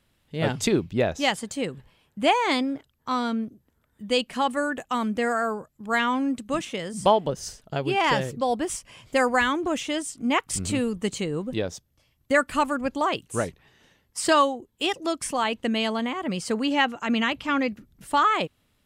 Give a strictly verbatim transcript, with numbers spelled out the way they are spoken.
Yeah. A tube, yes. Yes, a tube. Then um, they covered, um, there are round bushes. Bulbous, I would yes, say. Yes, bulbous. There are round bushes next mm-hmm. to the tube. Yes. They're covered with lights. Right. So it looks like the male anatomy. So we have, I mean, I counted five